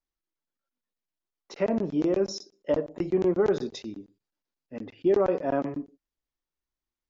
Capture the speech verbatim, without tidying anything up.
Ten years at the university, and here I am.